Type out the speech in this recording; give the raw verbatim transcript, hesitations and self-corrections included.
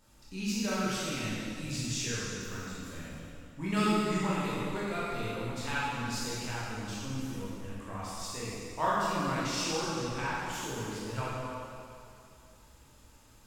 Easy to understand and easy to share with your friends and family. We know that you want to get a quick update on what's happening in the state capital in Springfield and across the state. Our team writes short and impactful stories that help